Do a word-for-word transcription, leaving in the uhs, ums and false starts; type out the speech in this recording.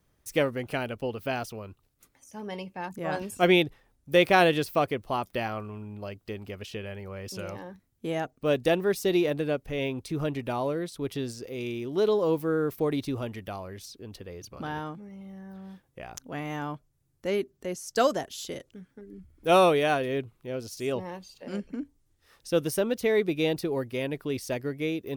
Skeverman kind of pulled a fast one. So many fast yeah. ones. I mean, they kind of just fucking plopped down and like didn't give a shit anyway. So yeah. Yep. But Denver City ended up paying two hundred dollars, which is a little over forty-two hundred dollars in today's money. Wow. Wow. Yeah. Wow. They they stole that shit. Mm-hmm. Oh, yeah, dude. Yeah, it was a steal. Smashed it. Mm-hmm. So the cemetery began to organically segregate in